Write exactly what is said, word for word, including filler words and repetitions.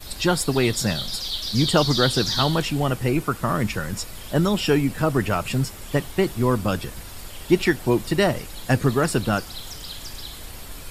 just the way it sounds. You tell Progressive how much you want to pay for car insurance, and they'll show you coverage options that fit your budget. Get your quote today at progressive dot com.